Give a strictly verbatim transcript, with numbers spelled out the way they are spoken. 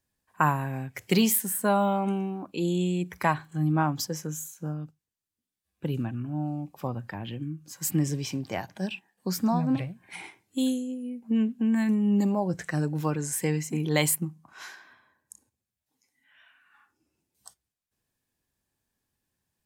А, актриса съм и така, занимавам се с, а, примерно, какво да кажем, с независим театър, основно. Добре. И не, не мога така да говоря за себе си лесно.